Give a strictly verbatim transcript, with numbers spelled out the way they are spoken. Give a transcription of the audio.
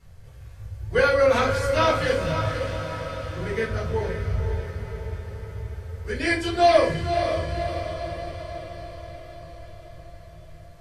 We will have staffing when we get abroad. We need to know